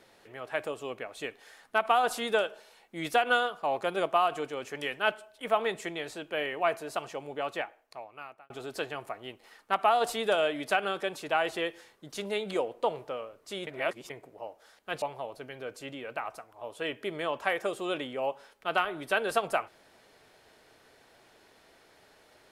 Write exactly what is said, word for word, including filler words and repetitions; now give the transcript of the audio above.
也没有太特殊的表现。那八二七的宇瞻呢，好、哦、跟这个八二九九的群联，那一方面群联是被外资上修目标价，哦，那当然就是正向反应。那八二七的宇瞻呢，跟其他一些今天有动的记忆体线股后，那光后这边的激励的大涨哦，所以并没有太特殊的理由。那当然宇瞻的上涨。